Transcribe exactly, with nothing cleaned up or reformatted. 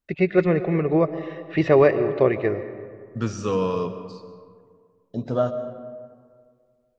الكيك لازم يكون من جوه فيه سوائل وطري كده. بالظبط. انت بقى